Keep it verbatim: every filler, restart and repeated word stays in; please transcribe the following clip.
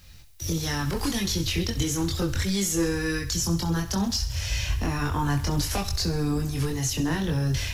Il y a beaucoup d'inquiétudes, des entreprises qui sont en attente, euh, en attente forte au niveau national.